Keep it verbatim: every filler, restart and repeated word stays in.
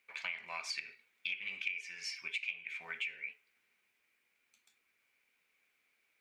a plant lawsuit, even in cases which came before a jury.